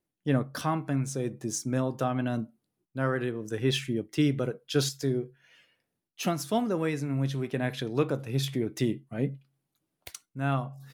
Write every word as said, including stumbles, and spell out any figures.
you know, compensate this male dominant narrative of the history of tea, but just to transform the ways in which we can actually look at the history of tea, right? Now,